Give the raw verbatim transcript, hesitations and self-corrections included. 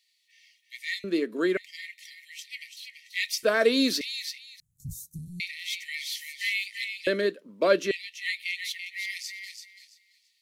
within the agreed upon coverage limits. It's that easy. Stress-free limit budget.